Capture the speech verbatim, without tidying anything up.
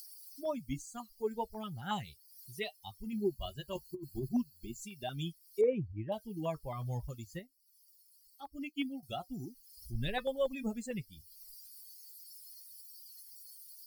মই বিশ্বাস কৰিব পৰা নাই যে আপুনি মোৰ বাজেটতকৈ বহুত বেছি দামী এই হীৰাটো লোৱাৰ পৰামৰ্শ দিছে। আপুনি কি মোৰ গাটো সোণেৰে বনোৱা বুলি ভাবিছে নেকি?